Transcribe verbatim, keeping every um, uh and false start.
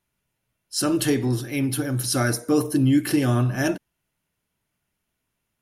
Some tables aim to emphasize both the nucleon and